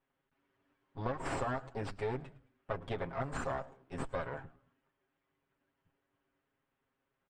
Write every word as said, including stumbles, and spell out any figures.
Less sought is good, but given unsought is better.